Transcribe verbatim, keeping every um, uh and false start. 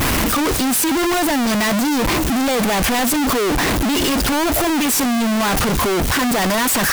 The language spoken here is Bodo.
ku isi मोजां मोनादि बिलाइग्राफ्रा जोंखौ बे एथ' खम बेसेननि मुवाफोरखौ फानजानो आसा